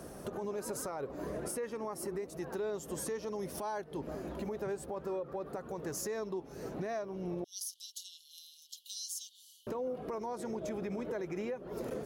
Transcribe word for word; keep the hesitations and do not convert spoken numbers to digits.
quando necessário, seja num acidente de trânsito, seja num infarto, que muitas vezes pode, pode estar acontecendo, né? Num... Então, para nós é um motivo de muita alegria.